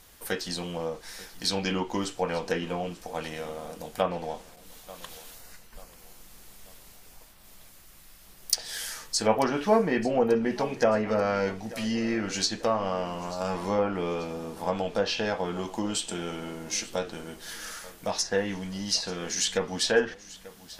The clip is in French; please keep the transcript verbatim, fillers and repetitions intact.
En fait, ils ont, euh, ils ont des low cost pour aller en Thaïlande, pour aller euh, dans plein d'endroits. C'est pas proche de toi, mais bon, en admettant que tu arrives à goupiller, je sais pas, un, un vol euh, vraiment pas cher, low cost, euh, je sais pas, de Marseille ou Nice euh, jusqu'à Bruxelles,